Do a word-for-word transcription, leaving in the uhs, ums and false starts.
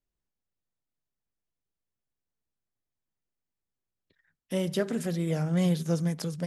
Eh, yo preferiría medir dos metros